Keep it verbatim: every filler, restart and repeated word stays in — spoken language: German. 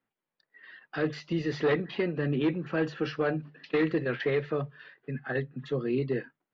Als dieses Lämpchen dann ebenfalls verschwand, stellte der Schäfer den Alten zur Rede.